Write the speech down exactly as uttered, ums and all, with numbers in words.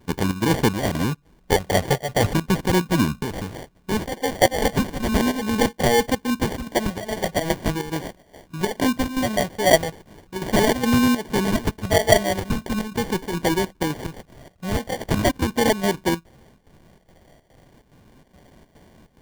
de peligroso diario con caja cuatrocientos cuarenta mil pesos. Esta caja es de manera directa a ocho punto cinco millones de trabajadores, ya que en términos mensuales el salario mínimo chileno equivale a nueve mil quinientos ochenta y dos pesos, mientras que en la frontera norte